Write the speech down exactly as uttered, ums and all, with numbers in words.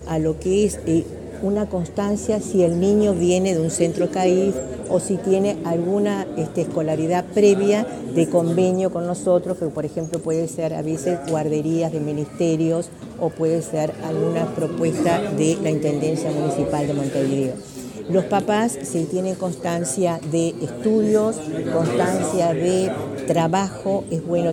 a lo que es eh, una constancia si el niño viene de un centro C A I F o si tiene alguna este, escolaridad previa de convenio con nosotros, que por ejemplo puede ser a veces guarderías de ministerios o puede ser alguna propuesta de la Intendencia Municipal de Montevideo. Los papás si tienen constancia de estudios, constancia de trabajo, es bueno